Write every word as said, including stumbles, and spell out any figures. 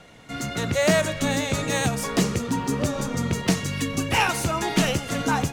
and everything else. There's some things in life